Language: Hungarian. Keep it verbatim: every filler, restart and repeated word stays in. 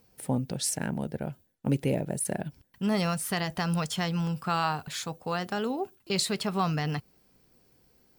fontos számodra, amit élvezel? Nagyon szeretem, hogyha egy munka sokoldalú, és hogyha van benne